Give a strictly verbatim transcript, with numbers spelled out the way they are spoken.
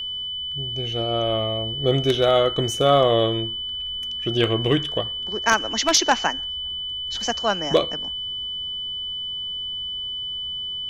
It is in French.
Déjà, même déjà comme ça, euh, je veux dire brut quoi. Brut. Ah, moi, moi je suis pas fan. Je trouve ça trop amer. Bah, mais bon.